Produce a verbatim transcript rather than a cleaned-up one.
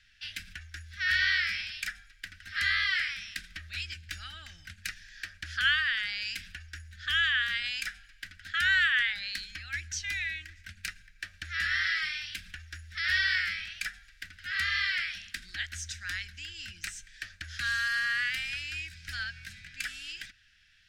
Try these. Hi, puppy.